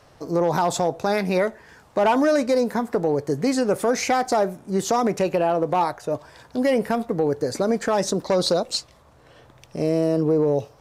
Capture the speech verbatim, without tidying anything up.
little household plant here, but I'm really getting comfortable with it. These are the first shots I've, you saw me take it out of the box, so I'm getting comfortable with this. Let me try some close-ups, and we will